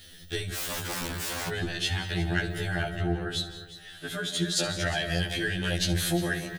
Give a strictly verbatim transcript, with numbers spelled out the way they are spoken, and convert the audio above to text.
Big photo image happening right there outdoors. The first Tucson drive-in appeared in nineteen forty.